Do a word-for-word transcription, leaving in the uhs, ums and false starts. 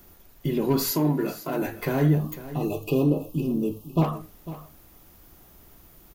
Il ressemble à la caille à laquelle il n'est pas.